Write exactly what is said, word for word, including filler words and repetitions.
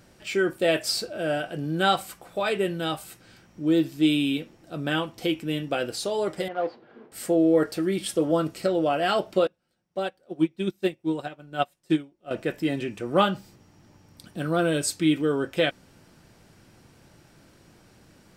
Not sure if that's uh, enough, quite enough with the amount taken in by the solar panels for to reach the one kilowatt output, but we do think we'll have enough to uh, get the engine to run and run at a speed where we're capturing